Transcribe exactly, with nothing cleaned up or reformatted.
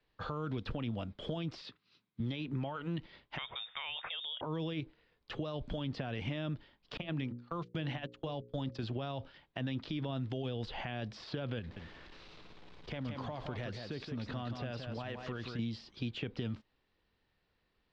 Hurd with twenty-one points. Nate Martin early, twelve points out of him. Camden Kerfman had twelve points as well. And then Kevon Voiles had seven. Cameron, Cameron Crawford, Crawford had six, had six in the contest. In the contest. Wyatt Fricks, he chipped in